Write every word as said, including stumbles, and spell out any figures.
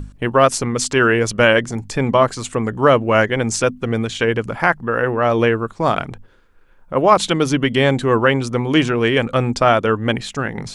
He brought some mysterious bags and tin boxes from the grub wagon and set them in the shade of the hackberry where I lay reclined. I watched him as he began to arrange them leisurely and untie their many strings.